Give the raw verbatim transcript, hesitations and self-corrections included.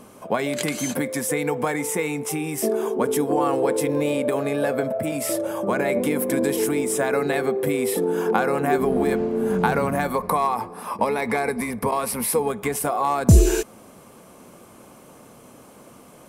Why you taking pictures? Ain't nobody saying cheese. What you want, what you need, only love and peace. What I give to the streets, I don't have a piece. I don't have a whip, I don't have a car. All I got are these bars, I'm so against the odds.